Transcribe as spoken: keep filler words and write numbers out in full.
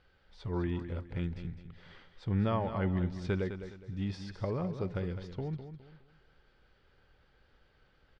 sorry, uh, painting. So now I will select this color that I have stored,